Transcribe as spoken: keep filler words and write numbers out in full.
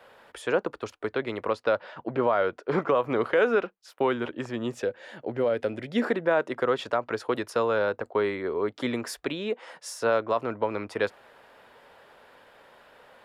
по сюжету, потому что по итоге они просто убивают главную Хезер, спойлер, извините, убивают там других ребят, и, короче, там происходит целый такой киллинг-спри с главным любовным интересом.